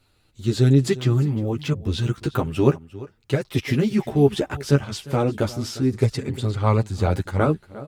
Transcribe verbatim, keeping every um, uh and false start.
یہ زٲنِتھ ز چٲنۍ موج چھےٚ بُزرگ تہٕ کمزور، کیٛاہ ژےٚ چھُے نا یہ خوف ز اکثر ہسپتال گژھنہٕ سۭتۍ گژھِ أمۍ سٕنٛز حالت زیادٕ خراب؟